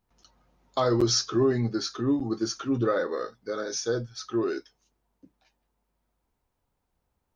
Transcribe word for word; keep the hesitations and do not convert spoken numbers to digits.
I was screwing the screw with a screwdriver. Then I said, 'Screw it.